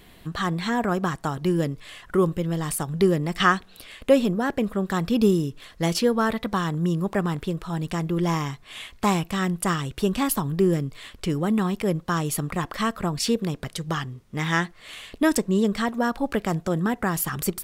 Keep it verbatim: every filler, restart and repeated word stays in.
สามพันห้าร้อย บาทต่อเดือนรวมเป็นเวลาสองเดือนนะคะโดยเห็นว่าเป็นโครงการที่ดีและเชื่อว่ารัฐบาลมีงบประมาณเพียงพอในการดูแลแต่การจ่ายเพียงแค่สองเดือนถือว่าน้อยเกินไปสำหรับค่าครองชีพในปัจจุบันนะคะนอกจากนี้ยังคาดว่าผู้ประกันตนมาตราสามสิบ